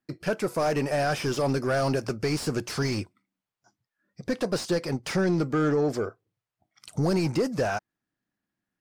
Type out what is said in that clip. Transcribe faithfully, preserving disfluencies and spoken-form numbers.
petrified in ashes on the ground at the base of a tree. He picked up a stick and turned the bird over. When he did that,